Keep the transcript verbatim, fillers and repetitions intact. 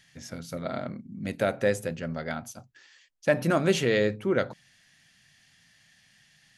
nel senso, la metà testa è già in vacanza. Senti, no, invece tu racconti